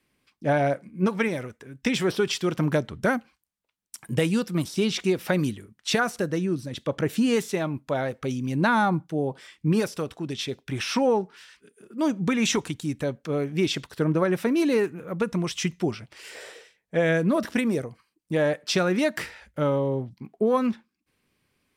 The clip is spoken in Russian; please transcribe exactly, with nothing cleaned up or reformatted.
ну, к примеру, в тысяча восемьсот четвёртом году, да, дают в местечке фамилию. Часто дают, значит, по профессиям, по, по именам, по месту, откуда человек пришел. Ну, были еще какие-то вещи, по которым давали фамилии, об этом, может, чуть позже. Ну, вот, к примеру, человек, он